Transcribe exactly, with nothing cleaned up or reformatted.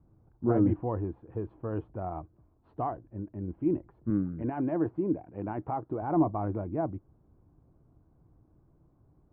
right mm. before his his first uh, start in, in Phoenix. Mm. And I've never seen that. And I talked to Adam about it. He's like, yeah,